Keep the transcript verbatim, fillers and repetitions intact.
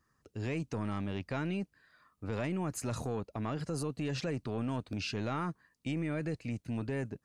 רייטון האמריקנית, וראינו הצלחות. המערכת הזאת יש לה יתרונות משלה, היא מיועדת להתמודד